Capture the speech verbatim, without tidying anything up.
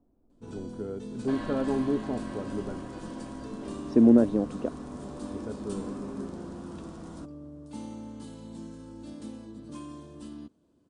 Donc, euh, donc ça va dans le bon sens, quoi, globalement. C'est mon avis en tout cas. Et ça te...